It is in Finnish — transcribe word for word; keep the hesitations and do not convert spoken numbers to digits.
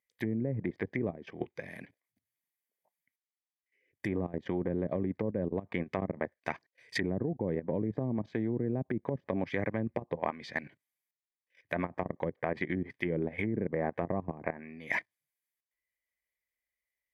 järjestettyyn lehdistötilaisuuteen. Tilaisuudelle oli todellakin tarvetta, sillä Rugojev oli saamassa juuri läpi Kostamusjärven patoamisen. Tämä tarkoittaisi yhtiölle hirveätä raharänniä.